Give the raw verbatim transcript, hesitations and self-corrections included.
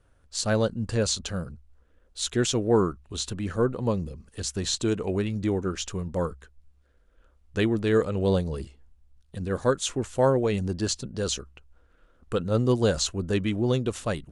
silent and taciturn. Scarce a word was to be heard among them as they stood awaiting the orders to embark. They were there unwillingly, and their hearts were far away in the distant desert, but none the less would they be willing to fight